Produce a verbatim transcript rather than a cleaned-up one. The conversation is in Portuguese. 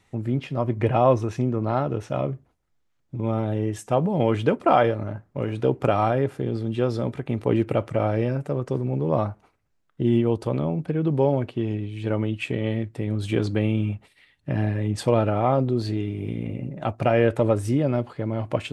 com vinte e nove graus, assim, do nada, sabe? Mas tá bom, hoje deu praia, né? Hoje deu praia, fez um diazão pra quem pôde ir pra praia, tava todo mundo lá. E outono é um período bom aqui, geralmente é- tem uns dias bem é, ensolarados e a praia tá vazia, né? Porque a maior parte